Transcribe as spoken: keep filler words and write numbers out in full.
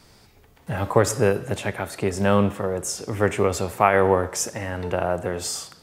Now, of course, the, the Tchaikovsky is known for its virtuoso fireworks, and uh, there's